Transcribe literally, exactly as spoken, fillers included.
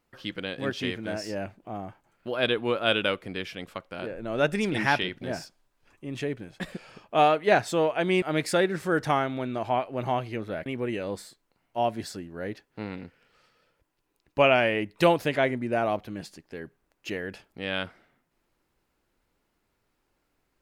keeping it We're in keeping shapeness. That, yeah. Uh, we'll edit. We'll edit out conditioning. Fuck that. Yeah, no, that didn't even in happen. Shapeness. Yeah. In shapeness. uh, yeah. So I mean, I'm excited for a time when the ho- when hockey comes back. Anybody else, obviously, right? Mm. But I don't think I can be that optimistic there, Jared. Yeah.